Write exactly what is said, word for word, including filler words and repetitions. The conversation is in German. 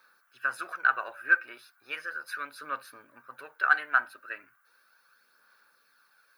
Die versuchen aber auch wirklich, jede Situation zu nutzen, um Produkte an den Mann zu bringen.